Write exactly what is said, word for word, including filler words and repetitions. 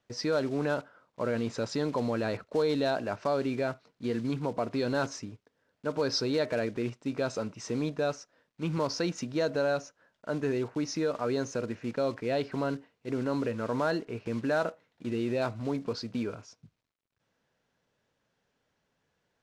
alguna organización como la escuela, la fábrica y el mismo partido nazi. No poseía características antisemitas. Mismo seis psiquiatras antes del juicio habían certificado que Eichmann era un hombre normal, ejemplar y de ideas muy positivas.